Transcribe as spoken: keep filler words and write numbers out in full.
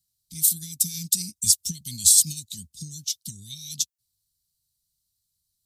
you forgot to empty is prepping to smoke your porch, garage,